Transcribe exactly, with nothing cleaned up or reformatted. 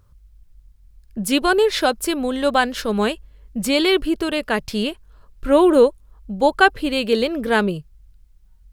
জীবনের সবচেয়ে মূল্যবান সময় জেলের ভিতরে কাটিয়ে প্রৌঢ় বোকা ফিরে গেলেন গ্রামে।